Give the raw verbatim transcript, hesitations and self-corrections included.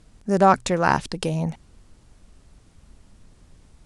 The doctor laughed again.